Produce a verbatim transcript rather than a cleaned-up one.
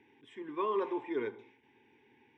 Sylvain l'a do fioret.